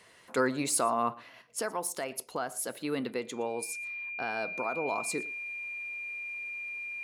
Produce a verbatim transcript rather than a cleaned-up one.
After you saw several states plus a few individuals uh, brought a lawsuit.